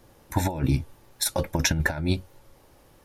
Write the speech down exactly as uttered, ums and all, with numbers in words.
Powoli, z odpoczynkami.